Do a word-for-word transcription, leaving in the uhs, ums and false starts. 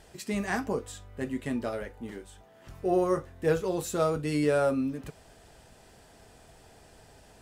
sixteen outputs that you can direct use. Or there's also the, um,